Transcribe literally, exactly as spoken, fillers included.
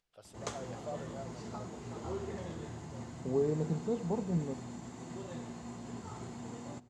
فالسباحة هي فعلا يعني حل. وما تنساش برضو انك